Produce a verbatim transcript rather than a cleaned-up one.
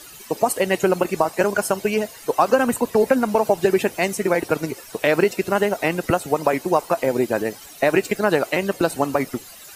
तो first N natural number की बात करें, उनका सम तो ये है। तो अगर हम इसको total number of observation N से डिवाइड कर देंगे तो एवरेज कितना आ जाएगा, N plus one by two आपका एवरेज आ जाएगा। एवरेज कितना आ जाएगा, N plus one by two.